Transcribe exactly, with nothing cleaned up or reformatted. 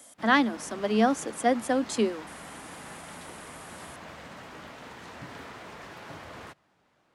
And I know somebody else that said so too.